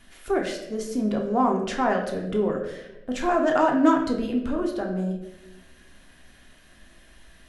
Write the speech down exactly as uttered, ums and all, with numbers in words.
First, this seemed a long trial to endure, a trial that ought not to be imposed on me.